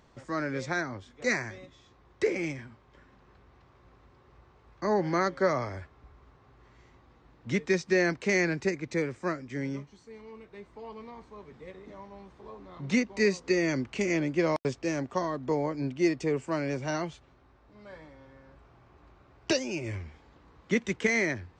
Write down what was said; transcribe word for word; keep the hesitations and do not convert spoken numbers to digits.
in front of this house. God damn. Oh my God. Get this damn can and take it to the front, Junior. Don't you see them on it? They falling off of it. Daddy down on the floor now. Get this damn can and get all this damn cardboard and get it to the front of this house. Man. Damn. Get the can.